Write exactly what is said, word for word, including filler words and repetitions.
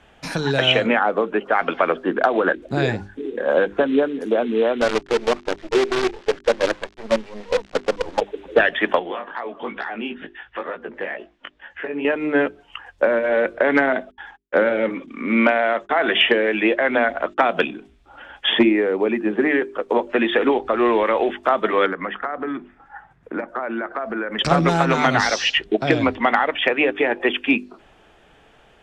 الشنيعة ضد الشعب الفلسطيني أولا. آه. ثانيا لأني أنا لو كان وقتها في بيتي كنت أنا كثيرا قاعد في فوارها وكنت عنيف في الرد بتاعي. ثانيا آه أنا آه ما قالش اللي أنا قابل سي وليد الزريري وقت اللي سألوه قالوا له رؤوف قابل ولا مش قابل؟ لا قال لا قابل مش قابل، قالوا ما نعرفش. وكلمة ما نعرفش هذه فيها تشكيك.